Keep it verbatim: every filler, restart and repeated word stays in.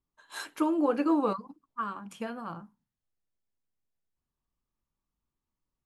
中国这个文化，天呐！